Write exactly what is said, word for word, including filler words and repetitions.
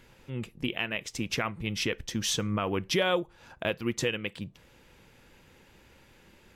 the N X T Championship to Samoa Joe at the return of Mickey